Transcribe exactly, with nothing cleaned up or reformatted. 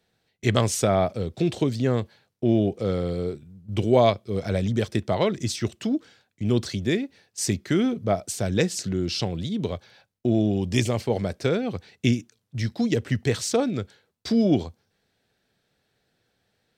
eh ben, ça euh, contrevient au euh, droit euh, à la liberté de parole. Et surtout, une autre idée, c'est que bah, ça laisse le champ libre aux désinformateurs. Et du coup, il n'y a plus personne pour